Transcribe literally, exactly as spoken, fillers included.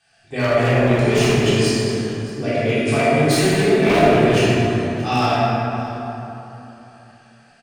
They already have a new division, which is like an eight fight win streak. They have a division. Uh,